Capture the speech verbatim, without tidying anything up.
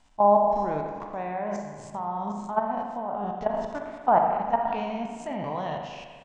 All through the prayers and songs, I have fought a desperate fight without gaining a single inch.